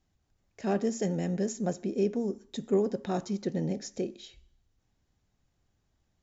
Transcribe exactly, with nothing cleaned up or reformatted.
Cadres and members must be able to grow the party to the next stage.